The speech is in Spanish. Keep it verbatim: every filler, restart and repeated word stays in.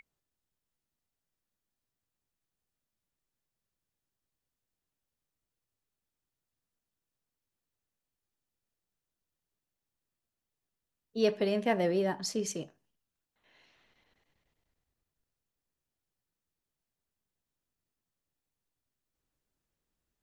Y experiencias de vida, sí, sí.